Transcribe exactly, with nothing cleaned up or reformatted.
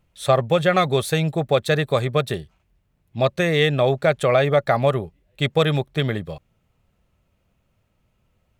ସର୍ବଜାଣ ଗୋସେଇଁଙ୍କୁ ପଚାରି କହିବ ଯେ, ମତେ ଏ ନଉକା ଚଳାଇବା କାମରୁ କିପରି ମୁକ୍ତି ମିଳିବ ।